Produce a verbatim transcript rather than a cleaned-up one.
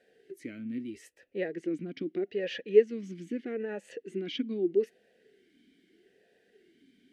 Specjalny list. Jak zaznaczył papież, Jezus wzywa nas z naszego ubóstwa